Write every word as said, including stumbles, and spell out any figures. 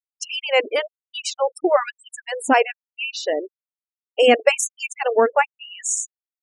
taking an informational tour with lots of inside information. And basically, it's going to work like these.